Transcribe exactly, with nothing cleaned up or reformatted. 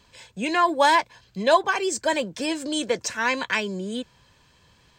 You know what? Nobody's going to give me the time I need